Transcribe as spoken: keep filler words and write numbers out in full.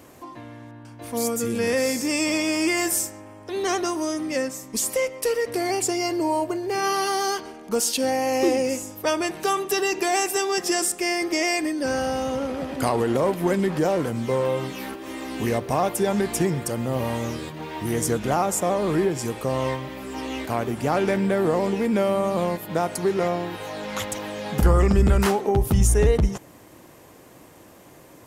For the ladies, another one, yes. We stick to the girls so you know we not go stray. From it come to the girls and we just can't get enough. Cause we love when the girl them ball. We a party and the thing to know. Raise your glass or raise your cup. Cause the girl them they round we know that we love. Girl me no know how fi say this.